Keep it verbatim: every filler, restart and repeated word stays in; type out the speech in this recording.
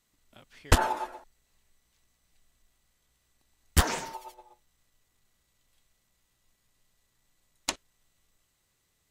up here.